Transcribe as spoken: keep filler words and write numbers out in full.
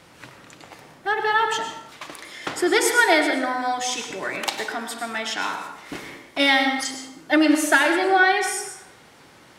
Not a bad option. So this one is a normal sheep dory that comes from my shop. And I mean, sizing wise,